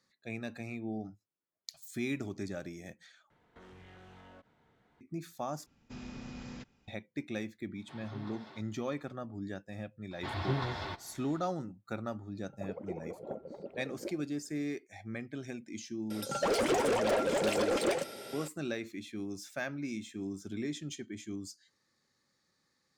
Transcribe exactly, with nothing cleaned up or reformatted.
कहीं न कहीं वो फेड होते जा रही है। इतनी फास्ट हेक्टिक लाइफ के बीच में हम लोग एंजॉय करना भूल जाते हैं अपनी लाइफ को, स्लो डाउन करना भूल जाते हैं अपनी लाइफ को, एंड उसकी वजह से mental health issues, personal life issues, family issues, relationship issues